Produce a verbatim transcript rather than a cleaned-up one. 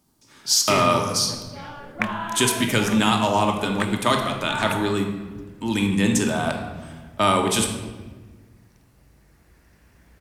scandalous. Uh, just because not a lot of them, like we talked about that, have really leaned into that, uh, which is